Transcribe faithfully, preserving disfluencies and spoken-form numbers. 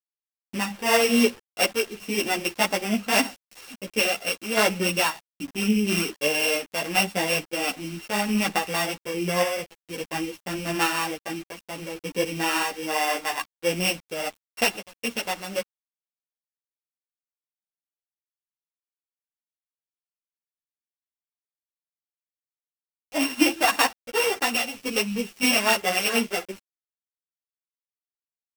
ma poi eh, sì, la beccata comunque perché io ho due gatti, quindi eh, per me sarebbe un sogno parlare con loro, capire quando stanno male, quando stanno al veterinario, la mettere, sai che spesso parlando magari sulle bustine, guarda, veramente